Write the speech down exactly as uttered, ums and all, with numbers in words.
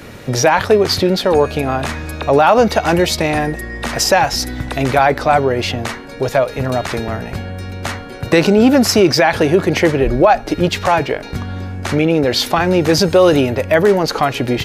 exactly what students are working on, allow them to understand, assess, and guide collaboration without interrupting learning. They can even see exactly who contributed what to each project, meaning there's finally visibility into everyone's contribution